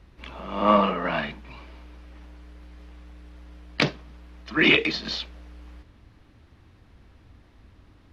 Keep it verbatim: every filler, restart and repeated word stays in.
All right. Three aces.